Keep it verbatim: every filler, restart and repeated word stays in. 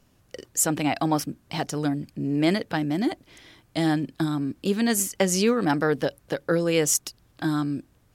something I almost had to learn minute by minute. And um, even as as you remember, the, the earliest um,